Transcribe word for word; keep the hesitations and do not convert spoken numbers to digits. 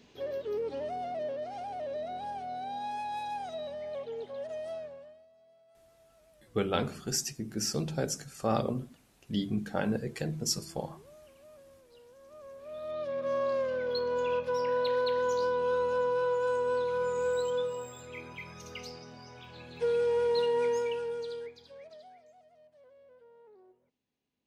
Über langfristige Gesundheitsgefahren liegen keine Erkenntnisse vor.